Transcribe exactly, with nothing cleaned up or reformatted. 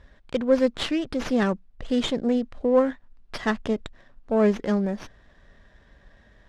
It was a treat to see how patiently poor Tacket bore his illness.